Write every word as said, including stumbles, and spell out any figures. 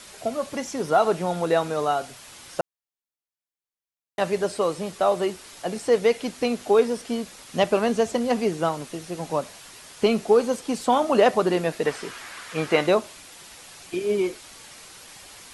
Como eu precisava de uma mulher ao meu lado. Sabe? Minha vida sozinho e tal. Aí, ali você vê que tem coisas que, né, pelo menos essa é a minha visão, não sei se você concorda. Tem coisas que só uma mulher poderia me oferecer. Entendeu? E